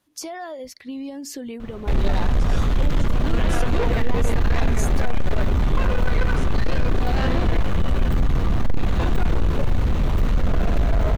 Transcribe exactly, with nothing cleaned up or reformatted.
Ya lo describió en su libro mayor,